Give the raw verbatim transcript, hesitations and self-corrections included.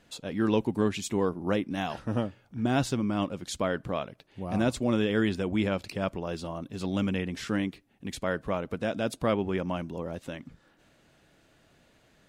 at your local grocery store right now. Massive amount of expired product. Wow. And that's one of the areas that we have to capitalize on is eliminating shrink and expired product. But that that's probably a mind blower, I think.